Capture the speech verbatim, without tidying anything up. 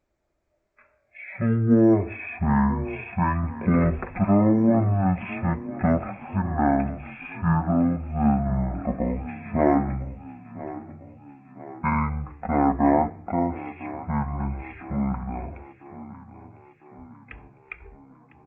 Su base se encontraba en el sector financiero del Rosario, en Caracas, Venezuela.